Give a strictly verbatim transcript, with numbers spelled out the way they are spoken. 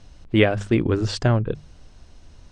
The athlete was astounded.